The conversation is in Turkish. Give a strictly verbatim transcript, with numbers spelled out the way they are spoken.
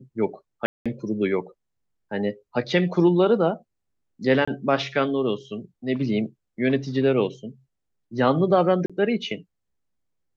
yok. Hakem kurulu yok. Hani hakem kurulları da gelen başkanlar olsun, ne bileyim yöneticiler olsun. Yanlı davrandıkları için